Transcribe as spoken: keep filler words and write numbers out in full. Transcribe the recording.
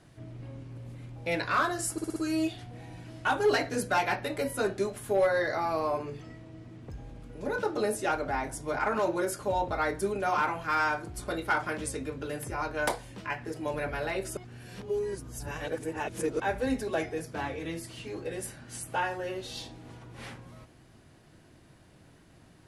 And honestly, I really like this bag. I think it's a dupe for um one of the Balenciaga bags, but I don't know what it's called. But I do know I don't have twenty-five hundred to give Balenciaga at this moment in my life. So I really do like this bag. It is cute, it is stylish.